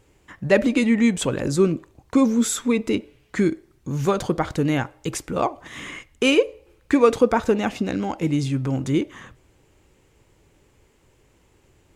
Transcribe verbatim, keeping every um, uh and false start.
d'appliquer du lube sur la zone que vous souhaitez que votre partenaire explore et que votre partenaire finalement ait les yeux bandés